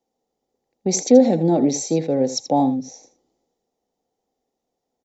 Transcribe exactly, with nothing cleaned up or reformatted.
We still have not received a response.